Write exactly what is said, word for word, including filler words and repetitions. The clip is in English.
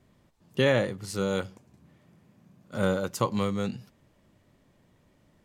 Yeah, it was a a, a top moment.